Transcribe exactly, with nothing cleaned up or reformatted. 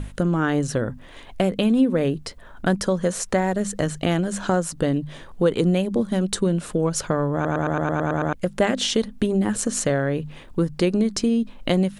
the miser, at any rate until his status as Anna's husband would enable him to enforce her right, if that should be necessary, with dignity and if